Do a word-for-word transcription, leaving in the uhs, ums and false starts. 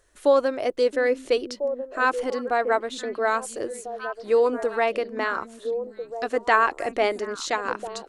For them at their very feet, half hidden by rubbish and grasses, yawned the ragged mouth of a dark abandoned shaft.